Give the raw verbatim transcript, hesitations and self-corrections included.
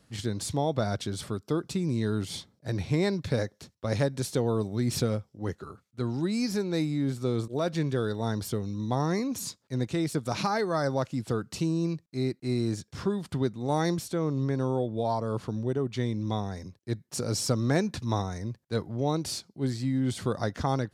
in small batches for thirteen years and handpicked by head distiller Lisa Wicker. The reason they use those legendary limestone mines, in the case of the High Rye Lucky thirteen, it is proofed with limestone mineral water from Widow Jane Mine. It's a cement mine that once was used for iconic